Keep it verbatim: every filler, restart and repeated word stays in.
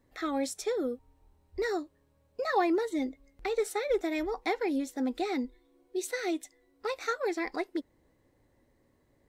powers too. No, no, I mustn't. I decided that I won't ever use them again. Besides, my powers aren't like me.